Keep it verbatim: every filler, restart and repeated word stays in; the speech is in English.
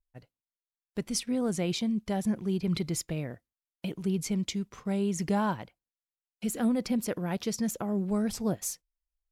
But this realization doesn't lead him to despair. It leads him to praise God. His own attempts at righteousness are worthless.